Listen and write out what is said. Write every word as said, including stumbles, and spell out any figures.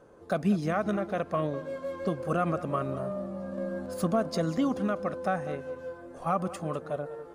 कभी याद ना कर पाऊँ तो बुरा मत मानना। सुबह जल्दी उठना पड़ता है ख्वाब छोड़कर